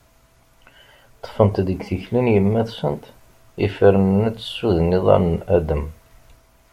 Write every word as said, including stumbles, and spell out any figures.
Ṭṭfent deg tikli n yemma-tsent, ifernent suden iḍarren n Adem.